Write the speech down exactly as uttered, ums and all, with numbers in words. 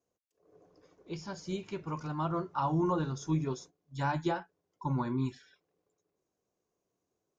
Es así que proclamaron a uno de los suyos, Yahya, como emir.